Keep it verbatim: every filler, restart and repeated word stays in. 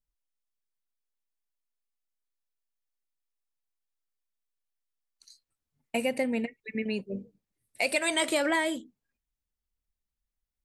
Hay que terminar el mimito. Es que no hay nada que hablar ahí.